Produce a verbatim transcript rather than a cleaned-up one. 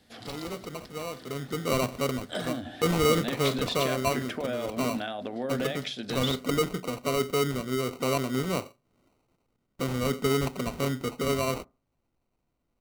Exodus chapter twelve. Now the word Exodus